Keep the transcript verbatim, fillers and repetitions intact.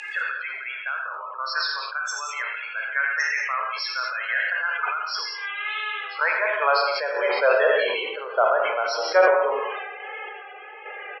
Berita bahwa proses kontraktual yang melibatkan P T P A U di Surabaya tengah berlangsung. Mereka kelas di Sandwich Felder ini terutama dimaksudkan untuk